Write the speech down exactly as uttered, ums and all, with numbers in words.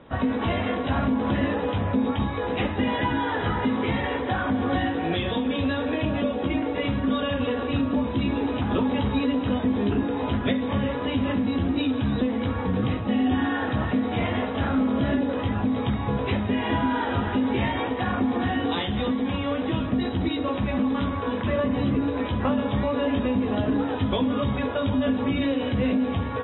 Me domina bello, siente ignorarle es imposible. Lo que quieres hacer me parece irresistible. ¿Qué será lo que quiere esta mujer? ¿Qué será lo que quiere esta mujer? Ay, Dios mío, yo te pido que más tú te halles para poder llegar con lo que esta mujer tiene.